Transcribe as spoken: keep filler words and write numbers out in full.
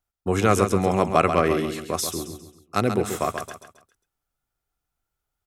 Možná za to mohla barva jejich vlasů, anebo fakt,